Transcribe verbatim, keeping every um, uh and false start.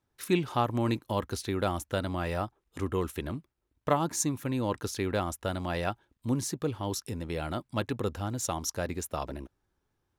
Philharmonic ഓർക്കസ്ട്രയുടെ ആസ്ഥാനമായ Rudolfinum, Prague symphony ഓർക്കസ്ട്രയുടെ ആസ്ഥാനമായ municipal house എന്നിവയാണ് മറ്റ് പ്രധാന സാംസ്കാരിക സ്ഥാപനങ്ങൾ.